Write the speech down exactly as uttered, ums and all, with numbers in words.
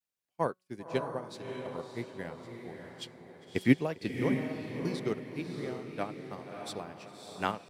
part through the generosity of our Patreon supporters. If you'd like to join us, please go to patreon dot com slash not